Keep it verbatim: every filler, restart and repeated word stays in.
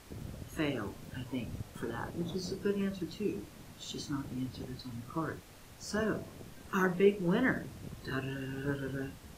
fail, I think, for that, which is a good answer too. It's just not the answer that's on the card. So, our big winner, da, da, da, da, da, da,